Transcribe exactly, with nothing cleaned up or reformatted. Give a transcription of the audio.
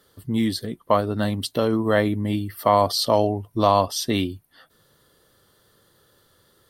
of music by the names Do Re Mi Fa Sol La Si.